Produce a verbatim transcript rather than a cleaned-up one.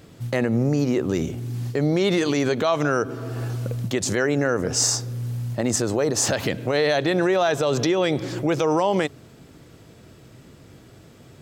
And immediately, immediately the governor gets very nervous. And he says, wait a second. Wait, I didn't realize I was dealing with a Roman.